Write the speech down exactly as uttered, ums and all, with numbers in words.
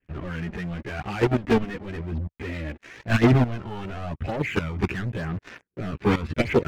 or anything like that. I was doing it when it was bad. And I even went on uh, Paul's show, The Countdown, uh, for a special